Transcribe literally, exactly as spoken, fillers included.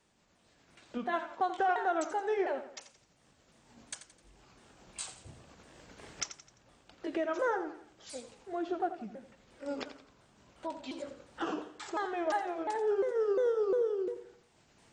Tú estás contándolo escondido. ¿Te quiero, mami? Sí. Mucho poquito. Poquito. Mami, vaya.